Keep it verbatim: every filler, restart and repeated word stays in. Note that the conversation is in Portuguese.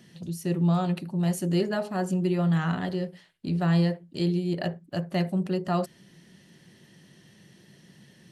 do ser humano, que começa desde a fase embrionária e vai a- ele a- até completar o